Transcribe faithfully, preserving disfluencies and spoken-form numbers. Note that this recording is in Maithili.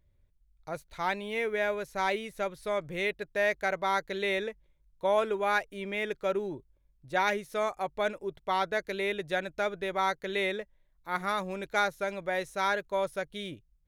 स्थानीय व्यवसायीसभसँ भेट तय करबाक लेल कॉल वा ईमेल करू जाहिसँ अपन उत्पादक लेल जनतब देबाक लेल अहाँ हुनका सङ्ग बैसार कऽ सकी।